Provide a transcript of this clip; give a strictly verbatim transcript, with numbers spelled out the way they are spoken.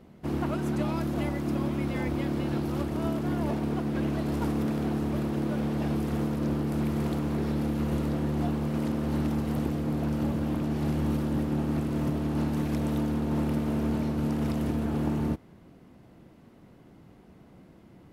Those dogs never told me they were getting in a boat. Oh no!